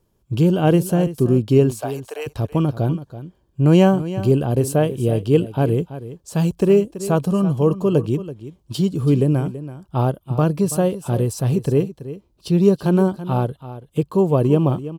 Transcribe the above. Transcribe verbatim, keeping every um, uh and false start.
ᱜᱮᱞᱟᱨᱮᱥᱟᱭ ᱛᱩᱨᱩᱭᱜᱮᱞ ᱥᱟᱹᱦᱤᱛᱨᱮ ᱛᱷᱟᱯᱚᱱ ᱟᱠᱟᱱ ᱱᱚᱭᱟᱹ ᱜᱮᱞᱟᱨᱮᱥᱟᱭ ᱮᱭᱟᱭᱜᱮᱞ ᱟᱨᱮ ᱥᱟᱹᱦᱤᱛᱨᱮ ᱥᱟᱫᱷᱟᱨᱚᱱ ᱦᱚᱲᱠᱚ ᱞᱟᱹᱜᱤᱫ ᱡᱷᱤᱡ ᱦᱩᱭ ᱞᱮᱱᱟ ᱟᱨ ᱵᱟᱨᱜᱮᱥᱟᱭ ᱟᱨᱮ ᱥᱟᱹᱦᱤᱛᱨᱮ ᱪᱤᱲᱤᱭᱟᱹᱠᱷᱟᱱᱟ ᱟᱨ ᱮᱠᱳᱭᱟᱨᱤᱭᱟᱢᱟᱜ